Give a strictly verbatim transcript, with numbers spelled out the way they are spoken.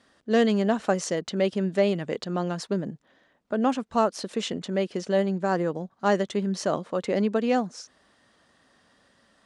Learning enough, I said, to make him vain of it among us women, but not of parts sufficient to make his learning valuable either to himself or to anybody else.